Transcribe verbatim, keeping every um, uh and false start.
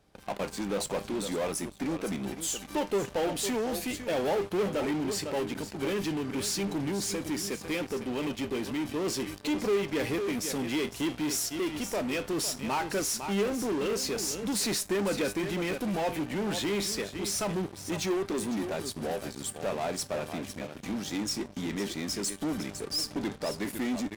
A partir das quatorze horas e trinta minutos. doutor Paulo Ciunfi é o autor da Lei Municipal de Campo Grande, número cinco mil cento e setenta, do ano de dois mil e doze, que proíbe a retenção de equipes, equipamentos, macas e ambulâncias do Sistema de Atendimento Móvel de Urgência, o SAMU, e de outras unidades móveis hospitalares para atendimento de urgência e emergências públicas. O deputado defende